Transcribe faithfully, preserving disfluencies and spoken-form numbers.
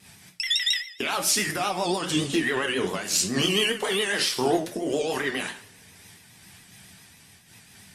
Я всегда Володеньке говорил, возьми, понимаешь, трубку вовремя.